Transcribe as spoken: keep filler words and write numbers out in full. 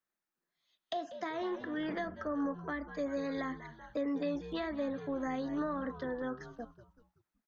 Está incluido como parte de la tendencia del judaísmo ortodoxo.